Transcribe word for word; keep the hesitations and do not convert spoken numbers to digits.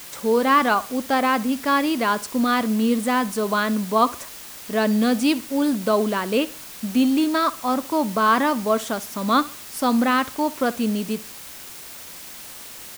छोरा र उत्तराधिकारी राजकुमार मिर्जा जवान बख्त र नजिब उल दौलाले दिल्लीमा अर्को बाह्र वर्षसम्म सम्राटको प्रतिनिधित्व